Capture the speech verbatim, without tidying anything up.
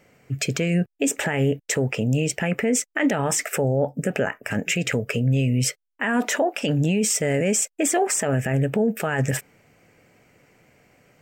to do is play Talking Newspapers and ask for the Black Country Talking News. Our Talking News service is also available via the